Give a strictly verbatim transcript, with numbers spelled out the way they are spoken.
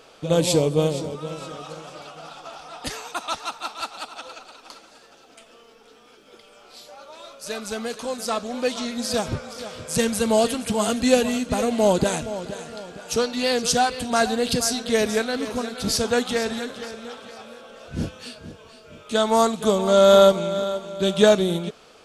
نشبا زمزمه کن، زبون بگیر، زمزمه هاتون تو هم بیاری برای مادر، چون دیگه امشب تو مدینه کسی گریه نمی کنه که صدا گریه گمان کنم دگرین